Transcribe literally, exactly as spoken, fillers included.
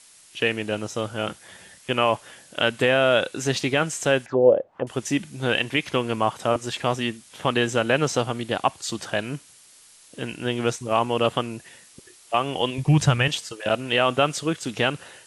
Jamie Lannister, ja. Genau. Äh, der sich die ganze Zeit so im Prinzip eine Entwicklung gemacht hat, sich quasi von dieser Lannister-Familie abzutrennen, in, in einem gewissen Rahmen oder von Rang und ein guter Mensch zu werden, ja, und dann zurückzukehren.